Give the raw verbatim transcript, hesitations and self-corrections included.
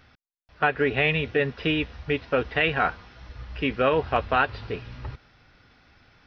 Hadrihani bintiv mitzvoteha, kivo hafatzti.